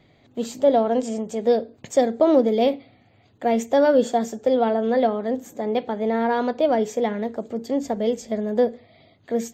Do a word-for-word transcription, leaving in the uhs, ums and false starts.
വിശുദ്ധ ലോറൻസ് ജനിച്ചത്. ചെറുപ്പം മുതലേ ക്രൈസ്തവ വിശ്വാസത്തിൽ വളർന്ന ലോറൻസ് തൻ്റെ പതിനാറാമത്തെ വയസ്സിലാണ് കപ്പുച്ചിൻ സഭയിൽ ചേർന്നത്. ക്രിസ്തു